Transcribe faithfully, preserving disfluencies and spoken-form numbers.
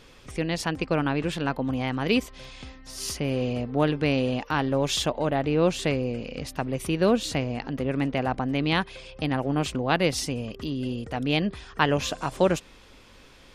Acciones anticoronavirus en la Comunidad de Madrid. Se vuelve a los horarios eh, establecidos eh, anteriormente a la pandemia en algunos lugares eh, y también a los aforos.